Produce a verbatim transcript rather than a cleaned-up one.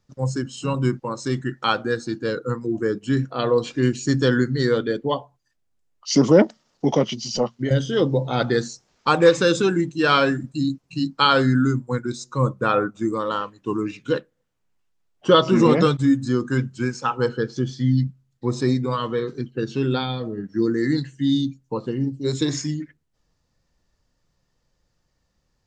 conception de penser que Hadès était un mauvais dieu, alors que c'était le meilleur des trois. C'est vrai? Pourquoi tu dis ça? Bien sûr, bon, Hadès. Hadès est celui qui a, qui, qui a eu le moins de scandales durant la mythologie grecque. Tu as toujours entendu dire que Zeus avait fait ceci, Poséidon avait fait cela, violé une fille, possédé une fille, ceci.